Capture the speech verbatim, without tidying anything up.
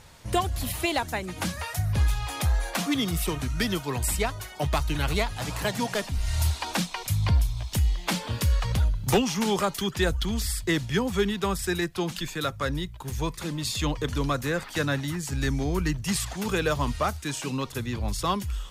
Tant qu'il fait la panique. Une émission de Bénévolencia en partenariat avec Radio Okapi. Bonjour à toutes et à tous et bienvenue dans Téléthon qui fait la panique, votre émission hebdomadaire qui analyse les mots, les discours et leur impact sur notre vivre ensemble